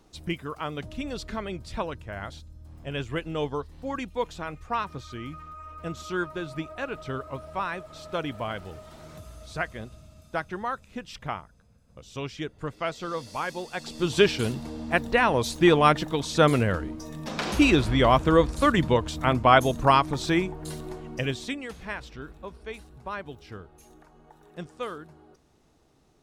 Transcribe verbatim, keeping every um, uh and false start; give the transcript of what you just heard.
speaker on the King is Coming telecast, and has written over forty books on prophecy and served as the editor of five study Bibles. Second, Doctor Mark Hitchcock, Associate Professor of Bible Exposition at Dallas Theological Seminary. He is the author of thirty books on Bible prophecy and is senior pastor of Faith Bible Church. And third,